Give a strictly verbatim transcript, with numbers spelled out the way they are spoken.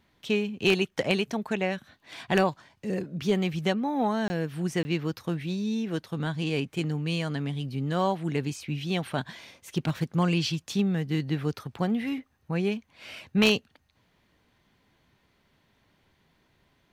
Et elle est, elle est en colère. Alors, euh, bien évidemment, hein, vous avez votre vie, votre mari a été nommé en Amérique du Nord, vous l'avez suivi, enfin, ce qui est parfaitement légitime de, de votre point de vue, voyez. Mais